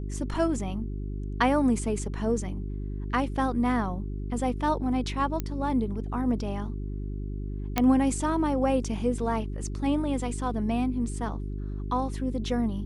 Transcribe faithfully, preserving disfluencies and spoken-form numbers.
Supposing, I only say supposing, I felt now as I felt when I traveled to London with Armadale, and when I saw my way to his life as plainly as I saw the man himself all through the journey.